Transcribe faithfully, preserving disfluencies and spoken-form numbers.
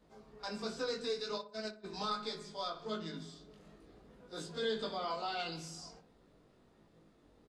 and facilitated alternative markets for our produce. The spirit of our alliance